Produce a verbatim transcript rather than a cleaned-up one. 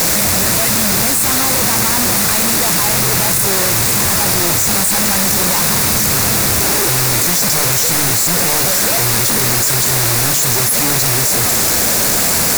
Und gestern noch, da waren dann einige halt, dass sie unterwegs, das haben wir nicht gedacht. Das ist aber schön, super, oder? Natürlich ist das schön, Mensch, das ist viel unterwegs gewesen.